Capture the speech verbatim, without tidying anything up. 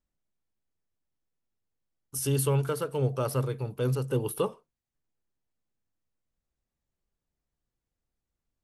Sí, son casa como casa recompensas. ¿Te gustó?